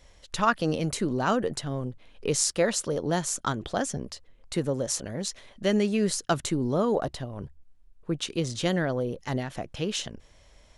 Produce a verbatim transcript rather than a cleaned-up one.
Talking in too loud a tone is scarcely less unpleasant to the listeners than the use of too low a tone, which is generally an affectation.